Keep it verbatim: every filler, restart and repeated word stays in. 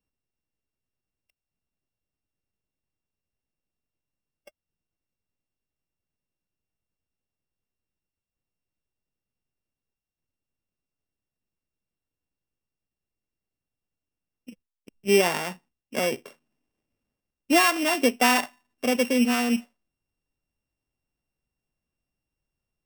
Yeah, right. Yeah, I mean, I get that, but at the same time,